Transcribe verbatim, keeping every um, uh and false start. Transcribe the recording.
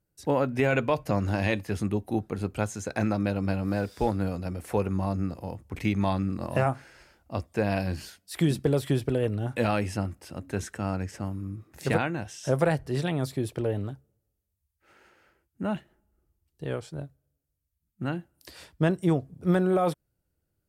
Og de her debattene hele tiden som dukker opp, eller så presser seg enda mer og mer og mer på nå, og det med formann og politimann, og ja. At det... Skuespiller, skuespillerinne. Ja, ikke sant. At det skal liksom fjernes. Ja, for det heter ikke lenger skuespillerinne. Nei. Det gjør ikke det. Nei. Men jo, men la oss